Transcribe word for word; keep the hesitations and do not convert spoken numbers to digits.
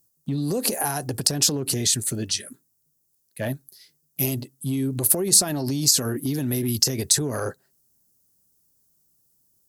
you look at the potential location for the gym, okay? And you, before you sign a lease or even maybe take a tour,